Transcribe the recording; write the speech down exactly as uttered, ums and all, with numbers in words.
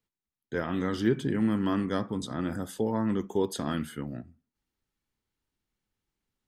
Der engagierte junge Mann gab uns eine hervorragende kurze Einführung.